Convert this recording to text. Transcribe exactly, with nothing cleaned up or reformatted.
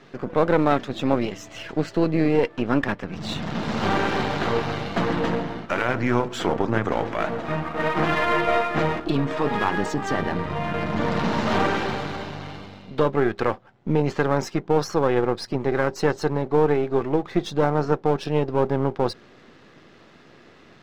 Preko programa čućemo vijesti. U studiju je Ivan Katavić. Radio Slobodna Evropa. Info dvadeset sedam. Dobro jutro. Ministar vanjskih poslova i evropskih integracija Crne Gore Igor Lukšić danas započinje dvodnevnu posjetu